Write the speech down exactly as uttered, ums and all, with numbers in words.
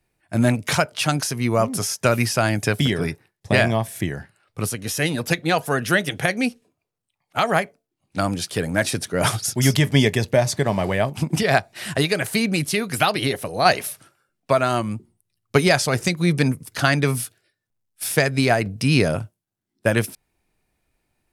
and then cut chunks of you out to study scientifically. Fear. Playing yeah. off fear. But it's like, you're saying you'll take me out for a drink and peg me? All right. No, I'm just kidding. That shit's gross. Will you give me a gift basket on my way out? Yeah. Are you going to feed me too? Because I'll be here for life. But, um, but yeah, so I think we've been kind of fed the idea that if